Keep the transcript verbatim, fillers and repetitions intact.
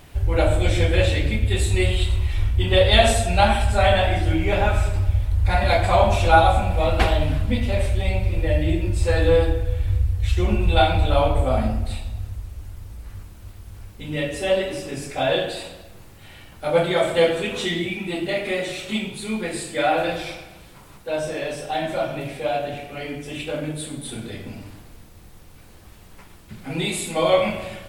oder frische Wäsche gibt es nicht. In der ersten Nacht seiner Isolierhaft kann er kaum schlafen, weil ein Mithäftling in der Nebenzelle stundenlang laut weint. In der Zelle ist es kalt, aber die auf der Pritsche liegende Decke stinkt so bestialisch, dass er es einfach nicht fertig bringt, sich damit zuzudecken. Am nächsten Morgen